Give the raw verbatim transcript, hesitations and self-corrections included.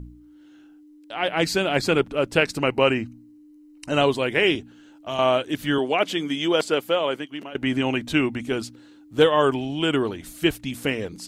I, I sent I sent a, a text to my buddy, and I was like, hey, uh, if you're watching the U S F L, I think we might be the only two, because there are literally fifty fans